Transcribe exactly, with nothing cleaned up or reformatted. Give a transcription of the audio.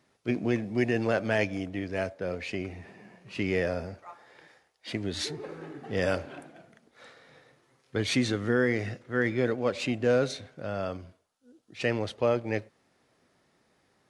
We we we didn't let Maggie do that though. She she uh, she was yeah. But she's a very very good at what she does. Um, shameless plug, Nick